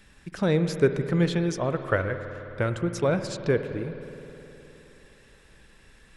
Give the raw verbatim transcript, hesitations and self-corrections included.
He claims that the Commission is autocratic down to its last deputy,